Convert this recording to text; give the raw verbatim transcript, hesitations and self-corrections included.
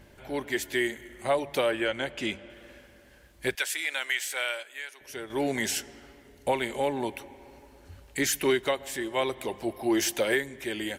kurkisti hautaa ja näki, että siinä missä Jeesuksen ruumis oli ollut, istui kaksi valkopukuista enkeliä.